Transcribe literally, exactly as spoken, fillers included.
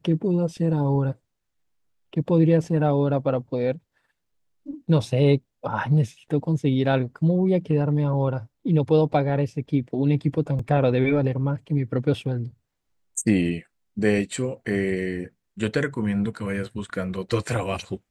¿Qué puedo hacer ahora? ¿Qué podría hacer ahora para poder, no sé, ay, necesito conseguir algo? ¿Cómo voy a quedarme ahora? Y no puedo pagar ese equipo. Un equipo tan caro debe valer más que mi propio sueldo. Sí, de hecho, eh, yo te recomiendo que vayas buscando otro trabajo.